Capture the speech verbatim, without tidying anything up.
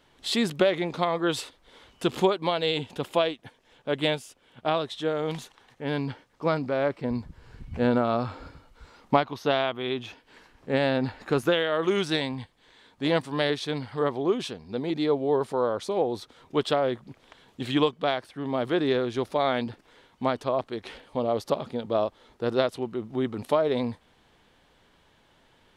She's begging Congress to put money to fight against Alex Jones and Glenn Beck and and uh, Michael Savage, and because they are losing the information revolution, the media war for our souls, which I, if you look back through my videos, you'll find my topic when I was talking about that. That's what we've been fighting.